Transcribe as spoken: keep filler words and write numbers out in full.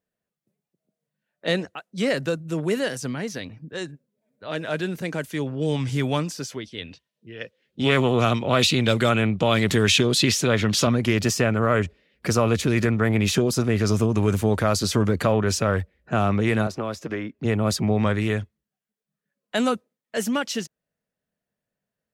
And uh, yeah, the, the weather is amazing. It, I, I didn't think I'd feel warm here once this weekend. Yeah. Yeah, well, um, I actually ended up going and buying a pair of shorts yesterday from Summit Gear just down the road because I literally didn't bring any shorts with me because I thought the weather forecast was a bit colder. So, um, but, you know, it's nice to be, yeah, nice and warm over here. And look, as much as